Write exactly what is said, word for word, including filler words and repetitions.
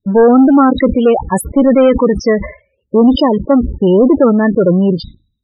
Bond മാർക്കറ്റിലെ അസ്ഥിരതയെക്കുറിച്ച് എനിക്ക് അല്പം പേടി തോന്നാൻ തുടങ്ങിയിരിക്കും.